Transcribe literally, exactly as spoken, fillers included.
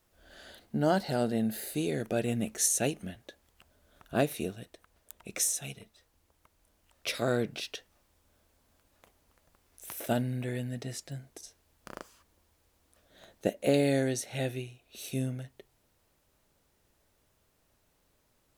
Not held in fear, but in excitement. I feel it. Excited. Charged. Thunder in the distance. The air is heavy, humid.